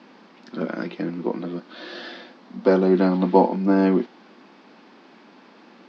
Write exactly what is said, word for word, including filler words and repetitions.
And again, we've got another bellow down the bottom there.